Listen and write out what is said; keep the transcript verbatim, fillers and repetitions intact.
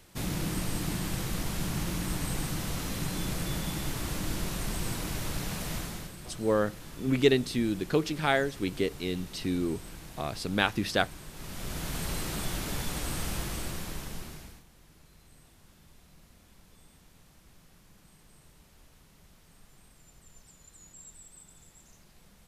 It's where we get into the coaching hires, we get into uh, some Matthew Stafford.